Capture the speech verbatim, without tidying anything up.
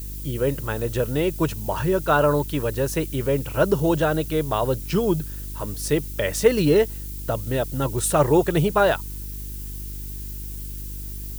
Event manager ने कुछ बाह्य कारणों की वजह से इवेंट रद्द हो जाने के बावजूद हमसे पैसे लिए तब मैं अपना गुस्सा रोक नहीं पाया।